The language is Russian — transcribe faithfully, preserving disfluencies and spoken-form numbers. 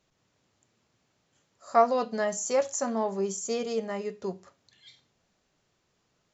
холодное сердце новые серии на ютуб